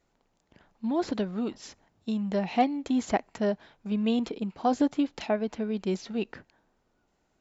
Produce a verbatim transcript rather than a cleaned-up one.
most of the routes in the Handy sector remained in positive territory this week